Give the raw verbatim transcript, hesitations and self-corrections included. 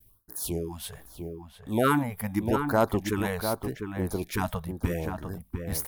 Maniche di broccato celeste, intrecciato di perle,